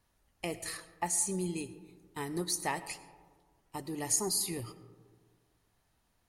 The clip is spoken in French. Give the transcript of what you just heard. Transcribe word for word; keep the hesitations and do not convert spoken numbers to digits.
Être assimilé à un obstacle, à de la censure.